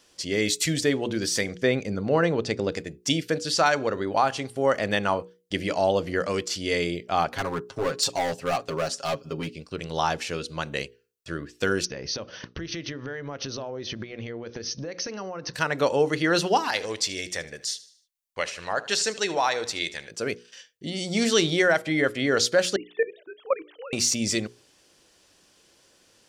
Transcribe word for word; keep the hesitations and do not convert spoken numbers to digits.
T As. Tuesday, we'll do the same thing. In the morning, we'll take a look at the defensive side. What are we watching for? And then I'll give you all of your O T A uh, kind of reports all throughout the rest of the week, including live shows Monday through Thursday. So appreciate you very much, as always, for being here with us. Next thing I wanted to kind of go over here is why O T A attendance? Question mark. Just simply why O T A attendance? I mean, usually year after year after year, especially since the twenty twenty season,